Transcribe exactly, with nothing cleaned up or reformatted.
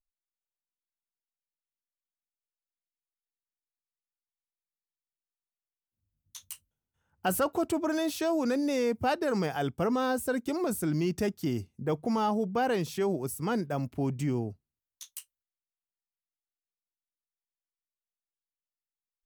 A Sokoto birnin Shehu nan ne fadar mai alfarma sarkin musulmi take da kuma hubbaran Shehu Usman ɗan Fodiyo.